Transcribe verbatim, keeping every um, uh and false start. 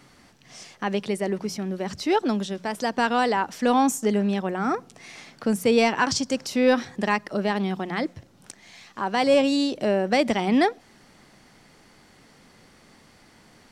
avec les allocutions d'ouverture. Donc, je passe la parole à Florence Delomier-Rollin, conseillère architecture D R A C Auvergne-Rhône-Alpes, à Valérie euh, Weidren,